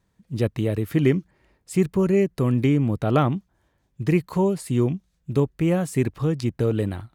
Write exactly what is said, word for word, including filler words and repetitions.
ᱡᱟᱹᱛᱤᱭᱟᱹᱨᱤ ᱯᱷᱤᱞᱤᱢ ᱥᱤᱨᱯᱟᱹ ᱨᱮ ᱛᱳᱱᱰᱤᱢᱩᱛᱟᱞᱟᱢ ᱫᱨᱤᱠᱠᱷᱚᱥᱤᱭᱩᱢ ᱫᱚ ᱯᱮᱭᱟ ᱥᱤᱨᱯᱟᱹᱭ ᱡᱤᱛᱟᱹᱣ ᱞᱮᱱᱟ ᱾